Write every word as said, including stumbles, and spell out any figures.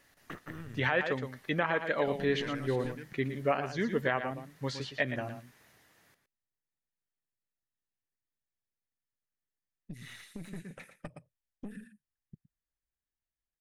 Die Haltung innerhalb der Europäischen Union gegenüber Asylbewerbern muss sich ändern.